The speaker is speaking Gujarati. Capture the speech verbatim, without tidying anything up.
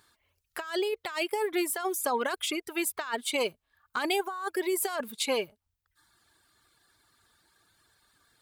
કાલી ટાઈગર રિઝર્વ સંરક્ષિત વિસ્તાર છે અને વાઘ રિઝર્વ છે.